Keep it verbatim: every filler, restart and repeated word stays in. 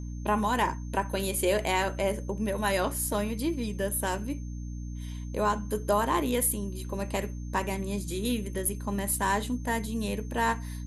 pra morar, pra conhecer. É, é o meu maior sonho de vida, sabe? Eu adoraria, assim, de como eu quero pagar minhas dívidas e começar a juntar dinheiro pra